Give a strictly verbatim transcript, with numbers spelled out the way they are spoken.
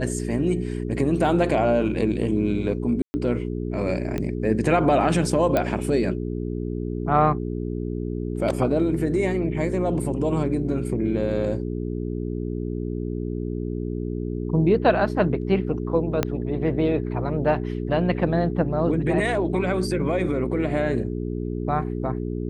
بس فاهمني. لكن انت عندك على ال- ال- الكمبيوتر، أو يعني بتلعب بقى العشر صوابع حرفيا. اه. ف- فده ال- فدي يعني من الحاجات اللي انا بفضلها جدا في ال الكمبيوتر اسهل بكتير في الكومبات والبي في في والكلام ده، لان كمان انت الماوس بتاعك. والبناء وكل حاجه والسرفايفل وكل حاجه. صح صح.